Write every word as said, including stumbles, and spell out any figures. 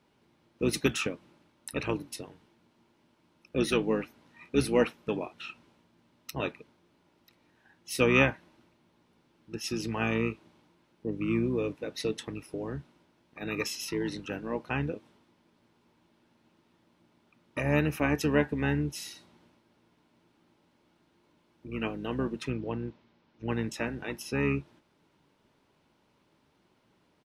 It was a good show. It held its own. It was a worth. It was worth the watch. I like it. So yeah, this is my review of episode twenty-four, and I guess the series in general, kind of. And if I had to recommend, you know, a number between one, one and ten, I'd say